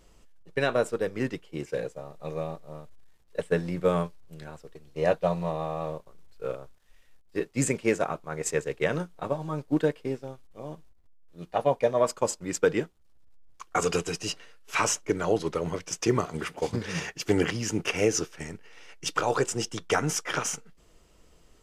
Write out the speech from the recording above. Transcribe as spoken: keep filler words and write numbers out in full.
Ich bin aber so der milde Käseesser. Also äh, ich esse lieber ja, so den Leerdammer und äh, die- diesen Käseart mag ich sehr, sehr gerne. Aber auch mal ein guter Käse. Ja, darf auch gerne mal was kosten. Wie ist es bei dir? Also tatsächlich fast genauso. Darum habe ich das Thema angesprochen. Ich bin ein riesen Käse-Fan. Ich brauche jetzt nicht die ganz krassen.